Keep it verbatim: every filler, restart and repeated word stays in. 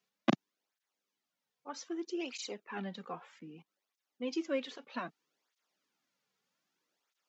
Os fyddi di eisiau paned o goffi, wnei di ddweud wrth y plant.